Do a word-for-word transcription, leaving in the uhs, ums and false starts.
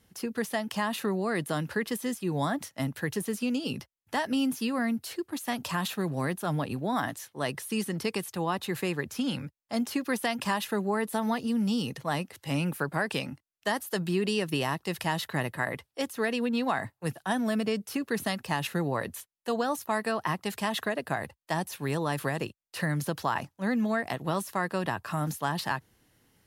two percent cash rewards on purchases you want and purchases you need. That means you earn two percent cash rewards on what you want, like season tickets to watch your favorite team, and two percent cash rewards on what you need, like paying for parking. That's the beauty of the Active Cash credit card. It's ready when you are, with unlimited two percent cash rewards. The Wells Fargo Active Cash credit card. That's real life ready. Terms apply. Learn more at wellsfargo.com slash active.